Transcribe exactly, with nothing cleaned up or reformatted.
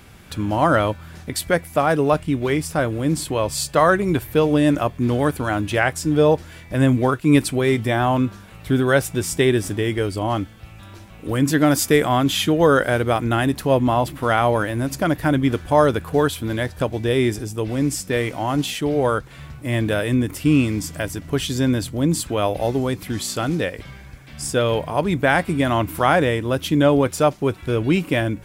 Tomorrow, expect tide to lucky waist-high wind swell starting to fill in up north around Jacksonville and then working its way down through the rest of the state as the day goes on. Winds are going to stay onshore at about nine to twelve miles per hour, and that's going to kind of be the par of the course for the next couple days as the winds stay onshore and uh, in the teens as it pushes in this wind swell all the way through Sunday. So I'll be back again on Friday to let you know what's up with the weekend.